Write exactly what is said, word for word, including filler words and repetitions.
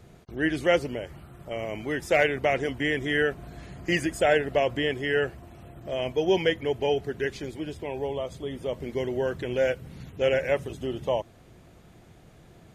Read his resume. Um, we're excited about him being here. He's excited about being here. Um, but we'll make no bold predictions. We're just going to roll our sleeves up and go to work and let, let our efforts do the talk.